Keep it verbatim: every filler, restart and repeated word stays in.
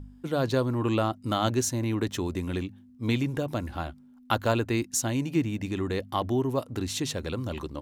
രാജാവിനോടുള്ള നാഗസേനയുടെ ചോദ്യങ്ങളിൽ മിലിന്ദ പൻഹ അക്കാലത്തെ സൈനിക രീതികളുടെ അപൂർവ ദൃശ്യശകലം നൽകുന്നു.